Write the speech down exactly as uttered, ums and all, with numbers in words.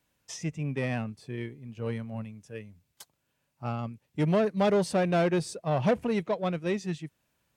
sitting down to enjoy your morning tea. Um, you might, might also notice, uh, hopefully you've got one of these as you